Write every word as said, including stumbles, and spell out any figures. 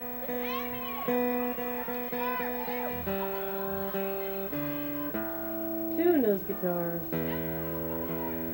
Tune those guitars.